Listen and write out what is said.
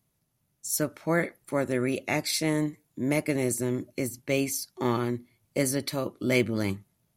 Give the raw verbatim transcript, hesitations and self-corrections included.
Support for the reaction mechanism is based on isotope labeling.